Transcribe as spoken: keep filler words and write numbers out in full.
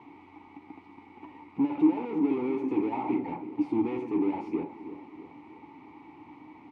naturales del oeste de África y sudeste de Asia.